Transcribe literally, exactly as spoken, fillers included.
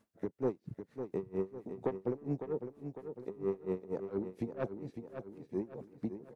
replay, replay, eh, un completo, un completo, un completo, eh, al final, al final, te digo,